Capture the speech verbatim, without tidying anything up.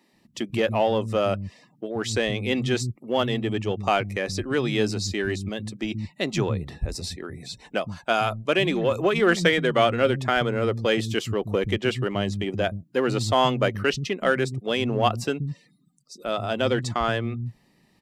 to get all of uh, what we're saying in just one individual podcast. It really is a series meant to be enjoyed as a series. No, uh, but anyway, what, what you were saying there about another time and another place, just real quick, it just reminds me of that. There was a song by Christian artist Wayne Watson, uh, Another Time